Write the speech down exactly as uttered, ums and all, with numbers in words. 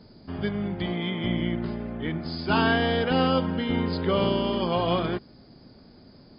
Indeed, inside of me's God.